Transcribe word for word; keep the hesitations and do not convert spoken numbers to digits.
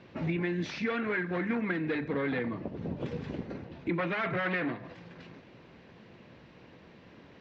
dimensiono el volumen del problema. Importaba el problema.